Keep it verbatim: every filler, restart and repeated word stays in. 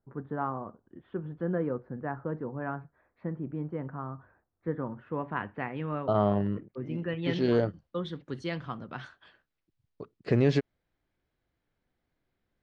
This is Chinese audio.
不知道是不是真的有存在喝酒会让身体变健康这种说法在，因为嗯，酒精跟烟就是都是不健康的吧。肯定是